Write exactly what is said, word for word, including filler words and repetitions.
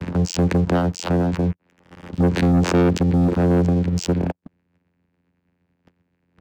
On second thoughts, however, you can afford to be highly considerate.